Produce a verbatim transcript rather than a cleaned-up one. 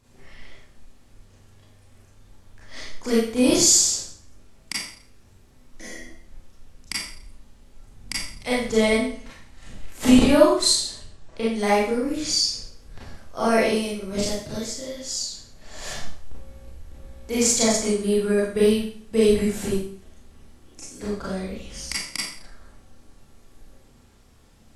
Click this, and then videos in libraries or in recent places. This is Justin Bieber ba baby feet. Look at this.